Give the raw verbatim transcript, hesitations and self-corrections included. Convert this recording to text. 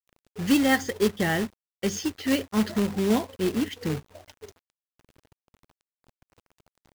Villers-Écalles est située entre Rouen et Yvetot.